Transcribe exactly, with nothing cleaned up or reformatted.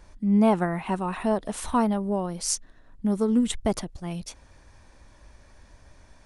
Never have I heard a finer voice, nor the lute better played.